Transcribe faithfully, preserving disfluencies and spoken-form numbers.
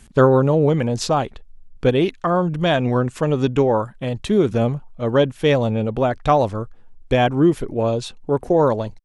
There were no women in sight, but eight armed men were in front of the door, and two of them, a red Phelan and a black Tolliver, bad Rufe it was, were quarreling.